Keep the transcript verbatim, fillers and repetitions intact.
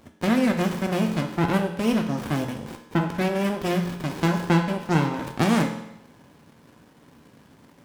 Now your destination for unbeatable savings, from premium gifts to self-serving flowers, and